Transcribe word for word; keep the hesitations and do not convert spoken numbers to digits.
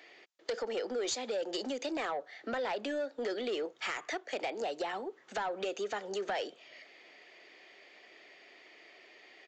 Tôi không hiểu người ra đề nghĩ như thế nào mà lại đưa ngữ liệu hạ thấp hình ảnh nhà giáo vào đề thi văn như vậy.